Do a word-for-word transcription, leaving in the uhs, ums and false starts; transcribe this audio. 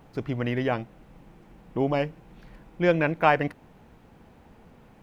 สือพิมพ์วันนี้หรือยังรู้ไหมเรื่องนั้นกลายเป็น